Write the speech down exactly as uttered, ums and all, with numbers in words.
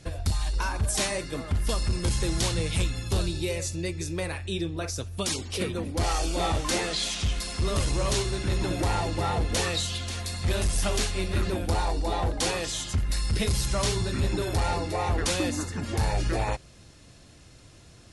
I tag them, fuck them if they wanna hate. Funny ass niggas, man, I eat them like some funnel cake. In the wild, wild west, blood rolling in the wild, wild west. Guns toting in the wild, wild west. Pimp strolling in the wild, wild west.